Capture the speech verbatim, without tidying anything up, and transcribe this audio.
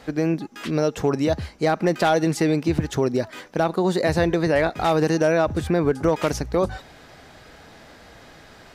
दिन मतलब छोड़ दिया या आपने चार दिन सेविंग की फिर छोड़ दिया, फिर आपका कुछ ऐसा इंटरफेस आएगा। आप इधर से डायरेक्ट आप उसमें विड्रॉ कर सकते हो।